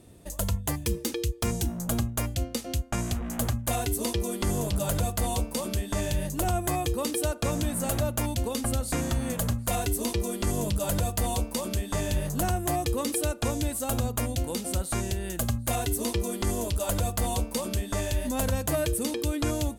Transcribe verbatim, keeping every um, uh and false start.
Mara katsukunyuka